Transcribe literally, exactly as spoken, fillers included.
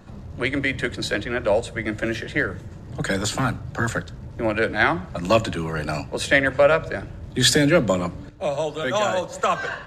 We can be two consenting adults. We can finish it here. Okay, that's fine. Perfect. You want to do it now? I'd love to do it right now. Well, stand your butt up then. You stand your butt up. Oh, hold on. Oh, hold, stop it.